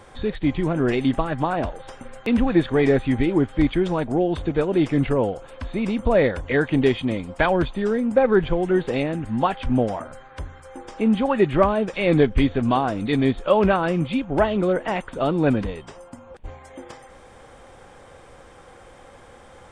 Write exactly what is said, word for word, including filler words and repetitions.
six thousand two hundred eighty-five miles. Enjoy this great S U V with features like roll stability control, C D player, air conditioning, power steering, beverage holders, and much more. Enjoy the drive and the peace of mind in this oh nine Jeep Wrangler X Unlimited.